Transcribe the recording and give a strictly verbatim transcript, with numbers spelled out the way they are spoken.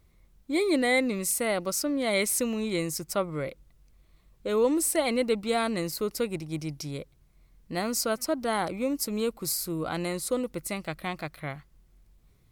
Yɛn nyinaa nim sɛ bosome a yɛsi mu yɛ nsutɔberɛ. Ɛwom sɛ ɛnyɛ da biara na nsuo tɔ gidigidi deɛ, nanso ɛtɔ da a wiem tumi akusuu anaa nsuo no pete nkakra nkakra.